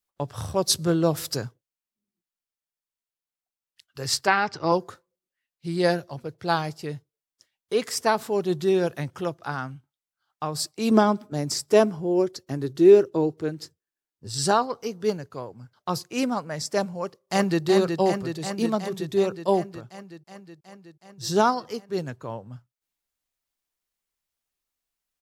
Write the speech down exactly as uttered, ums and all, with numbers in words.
op Gods belofte. Er staat ook hier op het plaatje: ik sta voor de deur en klop aan. Als iemand mijn stem hoort en de deur opent, zal ik binnenkomen. Als iemand mijn stem hoort en de deur en de, opent, en de, dus en iemand de, doet de deur de, open, en de, en de, en de, en de, zal ik binnenkomen.